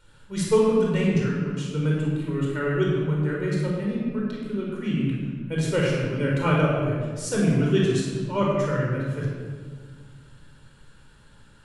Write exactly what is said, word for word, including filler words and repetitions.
We spoke of the danger which the mental cures carry with them when they're based on any particular creed, and especially when they're tied up with a semi-religious, arbitrary metaphysics.